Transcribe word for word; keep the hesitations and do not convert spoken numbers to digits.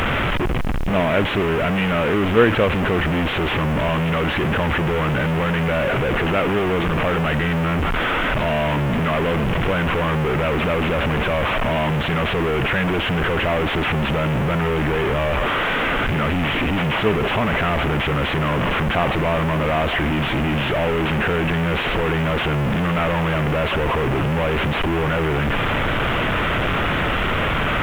No, absolutely. I mean, uh, it was very tough in Coach V's system, um, you know, just getting comfortable and, and learning that, because that, that really wasn't a part of my game then. Um, you know, I loved playing for him, but that was that was definitely tough. Um, so, you know, so the transition to Coach Howard's system's been been really great. Uh, you know, he's he's instilled a ton of confidence in us. You know, from top to bottom on the roster, he's he's always encouraging us, supporting us, and you know, not only on the basketball court, but in life and school and everything.